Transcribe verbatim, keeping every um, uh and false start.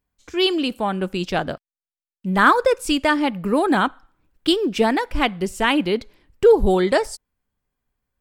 extremely fond of each other. Now that Sita had grown up, King Janak had decided to hold a